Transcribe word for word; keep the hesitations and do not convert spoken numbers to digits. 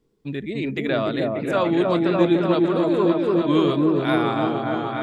తిరిగి ఇంటికి రావాలి. సో, ఆ ఊరు మొత్తం తిరుగుతున్నప్పుడు ఊ ఆహ్